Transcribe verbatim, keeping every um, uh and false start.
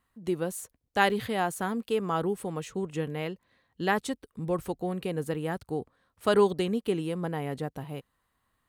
دیوس تاریخ آسام کے معروف و مشہور جرنیل لاچت بوڑفوکن کے نظریات کو فروغ دینے کے لیے منایا جاتا ہے۔